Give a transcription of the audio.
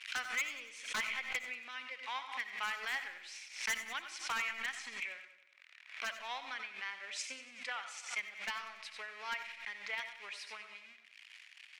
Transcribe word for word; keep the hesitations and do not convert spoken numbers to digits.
Of these I had been reminded often by letters, and once by a messenger. But all money matters seemed dust in the balance where life and death were swinging.